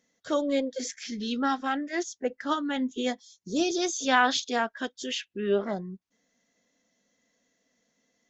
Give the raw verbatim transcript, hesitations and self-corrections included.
Wirkungen des Klimawandels bekommen wir jedes Jahr stärker zu spüren.